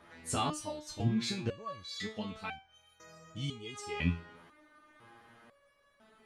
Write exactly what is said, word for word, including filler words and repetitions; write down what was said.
杂草丛生的乱石荒滩。一年前，